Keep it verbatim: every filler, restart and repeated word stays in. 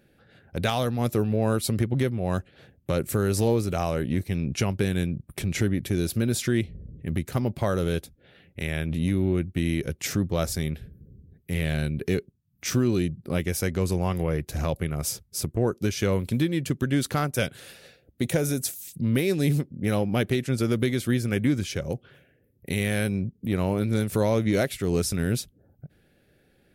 A dollar a month or more. Some people give more, but for as low as a dollar, you can jump in and contribute to this ministry and become a part of it. And you would be a true blessing. And it truly, like I said, goes a long way to helping us support the show and continue to produce content, because it's mainly, you know, my patrons are the biggest reason I do the show. And, you know, and then for all of you extra listeners,